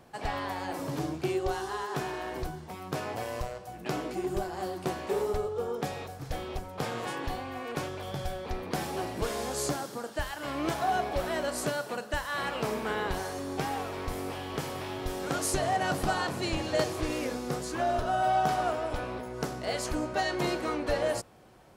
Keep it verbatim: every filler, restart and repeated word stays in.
Nunca igual, nunca igual que tú. No puedo soportarlo, no puedo soportarlo más. No será fácil decírnoslo. Escupe mi contexto.